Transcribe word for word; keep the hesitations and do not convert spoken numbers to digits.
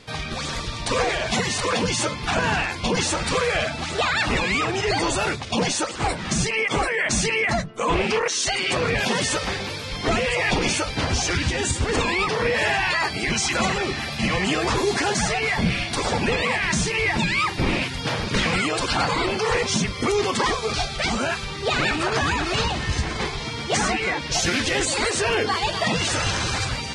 手裏剣スペシャル。